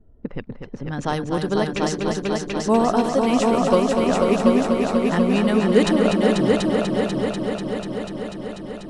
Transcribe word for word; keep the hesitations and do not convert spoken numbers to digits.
As I would have elected more of the nature of both, and we know little, little, little, little, little, little, little, little, little,